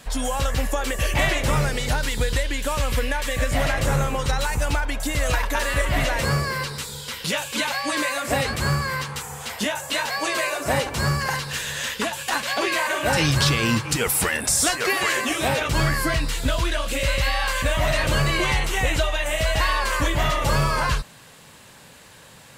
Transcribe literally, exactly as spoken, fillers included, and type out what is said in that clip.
You all of them fuck me. They be calling me hubby, but they be calling for nothing. Cause when I tell them most I like them, I be kidding. Like cut it, they be like, yup, yup, we make them say. Yup, yup, we make them say. Yup, yup, we got them like. D J Difference. Let's get it. You got a boyfriend? No, we don't care. Now where that money at is over here. We ball hard.